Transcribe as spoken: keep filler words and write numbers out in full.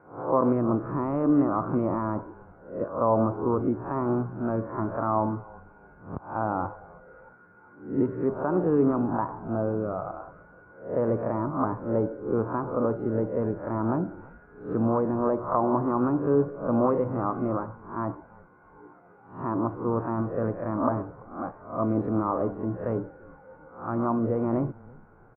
ព័ត៌មានបន្ថែមអ្នកនរគ្នាអាចติดต่อมาสู่ទីតាំងនៅខាងក្រោមអឺ description គឺខ្ញុំដាក់នៅ Telegram បាទលេខទូរស័ព្ទក៏ដូចជាលេខ Telegram ហ្នឹងជាមួយនឹងលេខកង់របស់ខ្ញុំហ្នឹងគឺជាមួយទេអ្នកនរគ្នាបាទអាចហាត់មកសួរតាម Telegram បានបាទអត់មានចម្ងល់អីផ្សេងៗឲ្យខ្ញុំនិយាយថ្ងៃនេះ